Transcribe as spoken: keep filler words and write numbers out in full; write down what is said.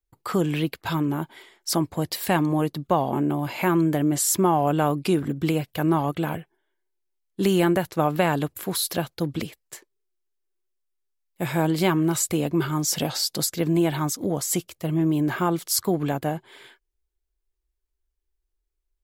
och kullrig panna som på ett femårigt barn och händer med smala och gulbleka naglar. Leendet var väluppfostrat och blitt. Jag höll jämna steg med hans röst och skrev ner hans åsikter med min halvt skolade,